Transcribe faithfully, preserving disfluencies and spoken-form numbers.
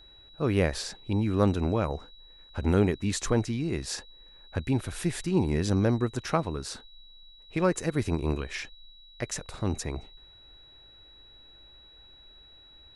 Oh yes, he knew London well, had known it these twenty years, had been for fifteen years a member of the Travellers. He liked everything English, except hunting.